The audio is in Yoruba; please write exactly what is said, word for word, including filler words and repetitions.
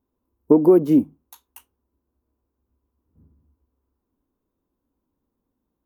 ogójì